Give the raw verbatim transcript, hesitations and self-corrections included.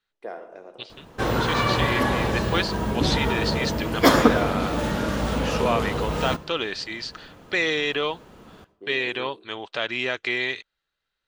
Claro, es verdad. Ujú. Sí, sí, sí. Y después, vos sí le decís de una manera suave y con tacto, le decís, pero, Mm, pero me gustaría que